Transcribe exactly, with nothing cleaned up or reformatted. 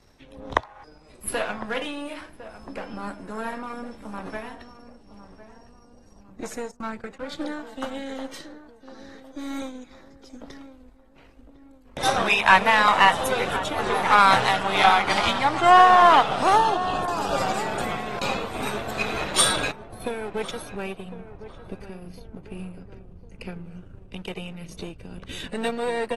So I'm ready. So I've got my Doraemon for my bread. This is my graduation outfit. Yay, cute. We are now at uh, and we are gonna eat yum drop. So we're just waiting because we're picking up the camera and getting an S D card, and then we're gonna